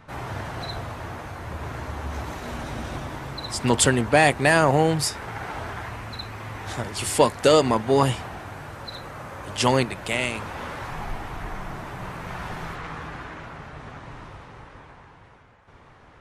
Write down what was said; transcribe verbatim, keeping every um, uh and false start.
There's no turning back now, Holmes. You fucked up, my boy. You joined the gang.